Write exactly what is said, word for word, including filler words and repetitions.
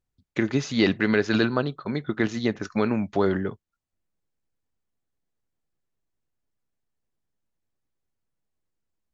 Creo que sí, el primero es el del manicomio, creo que el siguiente es como en un pueblo.